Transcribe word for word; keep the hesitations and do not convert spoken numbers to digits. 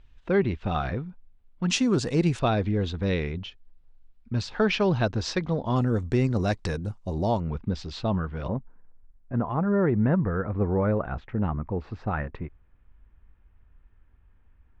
thirty-five. When she was eighty-five years of age, Miss Herschel had the signal honor of being elected, along with Missus Somerville, an honorary member of the Royal Astronomical Society.